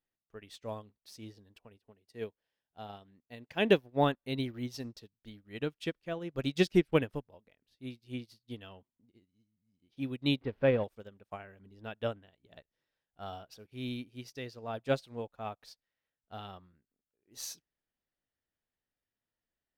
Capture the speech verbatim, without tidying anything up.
pretty strong season in twenty twenty-two. Um, and kind of want any reason to be rid of Chip Kelly, but he just keeps winning football games. He he's you know he would need to fail for them to fire him, and he's not done that yet. Uh, so he he stays alive. Justin Wilcox, um,